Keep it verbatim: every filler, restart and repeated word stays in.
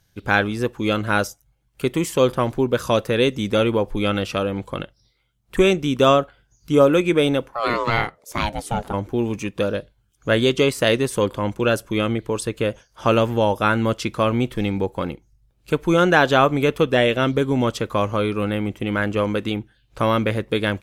پرویز پویان هست که توی سلطانپور به خاطره دیداری با پویان اشاره میکنه. توی این دیدار دیالوگی بین پویان و سعید سلطانپور وجود داره و یه جای سعید سلطانپور از پویان میپرسه که حالا واقعا ما چی کار میتونیم بکنیم، که پویان در جواب میگه تو دقیقاً بگو ما چه کارهایی رو نمیتونیم انجام بدیم تا من بهت بگم